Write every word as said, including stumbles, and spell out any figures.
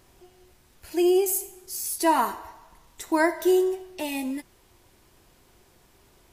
Please stop twerking in